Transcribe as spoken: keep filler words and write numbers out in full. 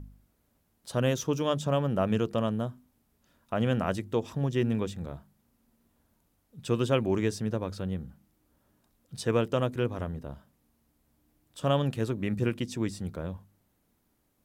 자네의 소중한 처남은 남미로 떠났나? 아니면 아직도 황무지에 있는 것인가? 저도 잘 모르겠습니다, 박사님. 제발 떠났기를 바랍니다. 처남은 계속 민폐를 끼치고 있으니까요.